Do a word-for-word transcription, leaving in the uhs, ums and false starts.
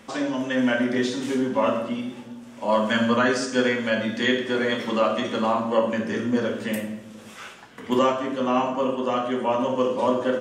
हमने मेडिटेशन पे भी बात की और मेमोराइज करें, मेडिटेट करें, खुदा के कलाम को अपने दिल में रखें, खुदा के कलाम पर, खुदा के वादों पर गौर करें।